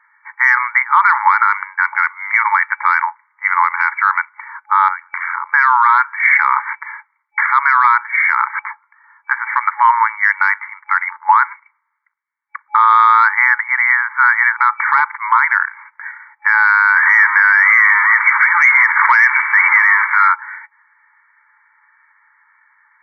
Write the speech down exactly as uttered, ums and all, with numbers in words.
And the other one, I'm, I'm going to mutilate the title, even though I'm half German, uh, Kameradschaft. Kameradschaft. This is from the following year, nineteen thirty-one. Uh, and it is, uh, it is about trapped miners. Uh, and, uh, it, it's really, it's quite interesting. It is, uh,